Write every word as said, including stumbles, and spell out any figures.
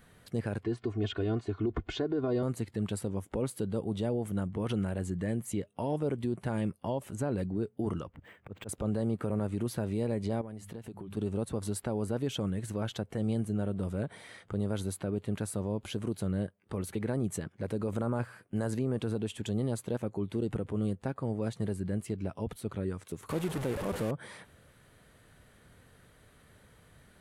artystów mieszkających lub przebywających tymczasowo w Polsce do udziału w naborze na rezydencję Overdue Time Off, zaległy urlop. Podczas pandemii koronawirusa wiele działań Strefy Kultury Wrocław zostało zawieszonych, zwłaszcza te międzynarodowe, ponieważ zostały tymczasowo przywrócone polskie granice. Dlatego w ramach, nazwijmy to, zadośćuczynienia, Strefa Kultury proponuje taką właśnie rezydencję dla obcokrajowców. Chodzi tutaj o to,